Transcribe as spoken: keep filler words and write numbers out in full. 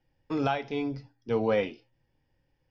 Lighting the Way